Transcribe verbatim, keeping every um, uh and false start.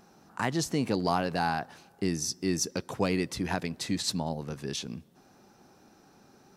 I just think a lot of that is is equated to having too small of a vision.